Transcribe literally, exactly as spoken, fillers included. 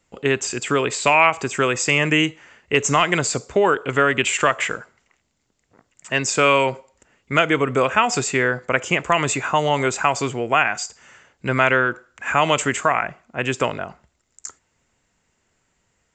It's, it's really soft, it's really sandy. It's not going to support a very good structure. And so you might be able to build houses here, but I can't promise you how long those houses will last, no matter how much we try. I just don't know.